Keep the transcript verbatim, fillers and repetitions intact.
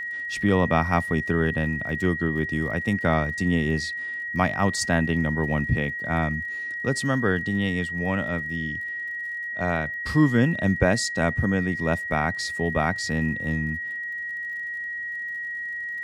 spiel about halfway through it, and I do agree with you. I think uh, Ding Ye is my outstanding number one pick. Um, let's remember, Ding Ye is one of the uh, proven and best uh, Premier League left backs, full backs in in